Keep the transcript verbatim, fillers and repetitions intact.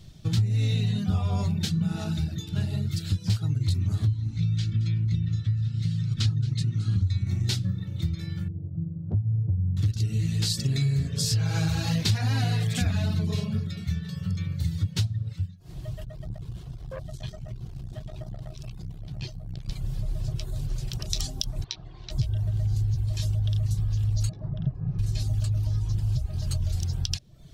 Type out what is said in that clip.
In on my plans, I'm coming to my home. I'm coming to my home. The distance I have traveled.